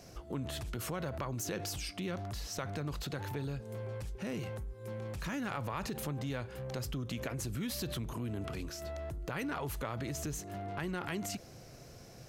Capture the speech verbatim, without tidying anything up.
Und bevor der Baum selbst stirbt, sagt er noch zu der Quelle: Hey, keiner erwartet von dir, dass du die ganze Wüste zum Grünen bringst. Deine Aufgabe ist es, einer einzigen